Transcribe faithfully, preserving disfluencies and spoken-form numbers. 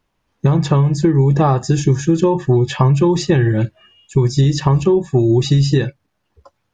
杨成，字如大，直属苏州府长洲县人，祖籍常州府无锡县。